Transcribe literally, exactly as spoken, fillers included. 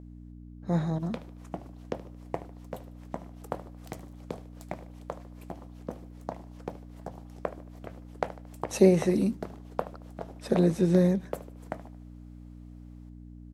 Ajá. Sí, sí, suele suceder.